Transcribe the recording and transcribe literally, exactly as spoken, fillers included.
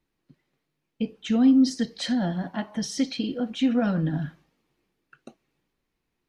It joins the Tur at the city of Girona.